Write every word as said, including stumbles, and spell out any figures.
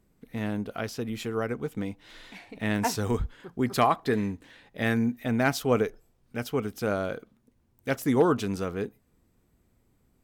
And I said, you should write it with me. And so we talked, and and and that's what it that's what it's uh that's the origins of it.